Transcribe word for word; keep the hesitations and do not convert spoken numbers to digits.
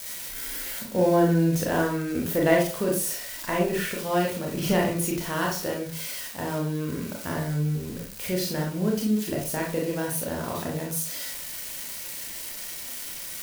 Und ähm, vielleicht kurz eingestreut, mal wieder ein Zitat, denn ähm, ähm, Krishnamurti, vielleicht sagt er dir was, äh, auch ein ganz